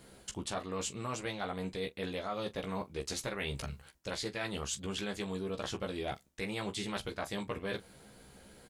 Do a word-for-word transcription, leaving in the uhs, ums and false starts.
escucharlos nos venga a la mente el legado eterno de Chester Bennington. Tras siete años de un silencio muy duro tras su pérdida, tenía muchísima expectación por ver